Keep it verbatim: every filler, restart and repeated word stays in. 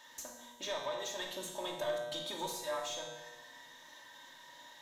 Já vai deixando aqui nos comentários o que, que você acha